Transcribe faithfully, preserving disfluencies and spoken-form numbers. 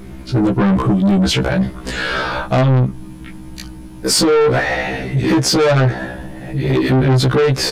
So in the room who knew Mister Penn. Um, so it's uh, it, it was a great